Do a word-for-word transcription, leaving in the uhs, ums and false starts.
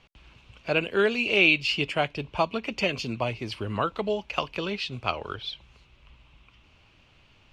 At an early age, he attracted public attention by his remarkable calculation powers.